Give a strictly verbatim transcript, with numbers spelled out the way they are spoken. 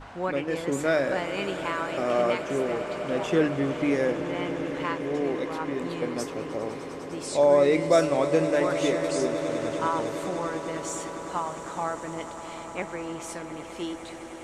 what it is, but anyhow it connects them to natural beauty है वो experience करना चाहता हूँ और एक बार नॉर्दर्न लाइट्स भी एक्सपीरियंस करना चाहता हूँ for this polycarbonate every so many feet